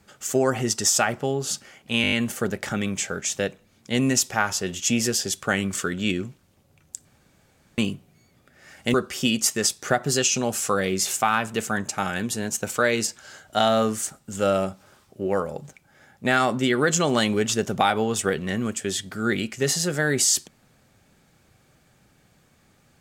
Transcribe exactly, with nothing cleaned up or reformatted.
for his disciples and for the coming church, that in this passage, Jesus is praying for you, me. And repeats this prepositional phrase five different times, and it's the phrase of the world. Now, the original language that the Bible was written in, which was Greek, this is a very sp-